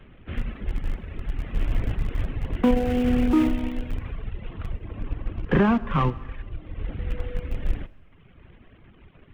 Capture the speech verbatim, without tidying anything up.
Rathaus.